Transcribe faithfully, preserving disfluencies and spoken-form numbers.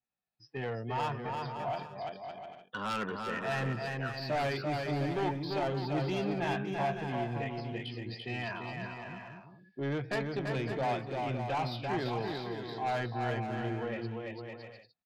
They're market, right? one hundred percent. And, and so if we look, so within that property index which is down, we've effectively got industrials over in the West.